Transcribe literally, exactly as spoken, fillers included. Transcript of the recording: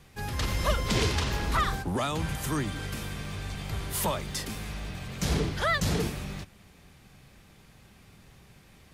Round three. Fight.